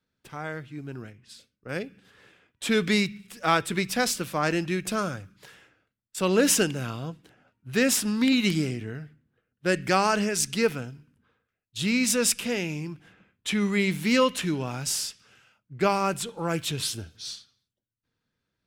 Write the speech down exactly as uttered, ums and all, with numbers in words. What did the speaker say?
entire human race, right? To be, uh, to be testified in due time. So listen now, this mediator that God has given, Jesus came to reveal to us God's righteousness.